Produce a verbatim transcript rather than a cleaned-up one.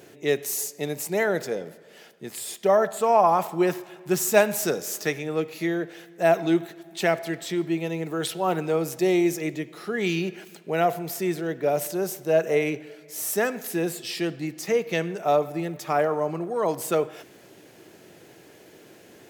its, in its narrative. It starts off with the census. Taking a look here at Luke chapter two, beginning in verse one. In those days, a decree went out from Caesar Augustus that a census should be taken of the entire Roman world. So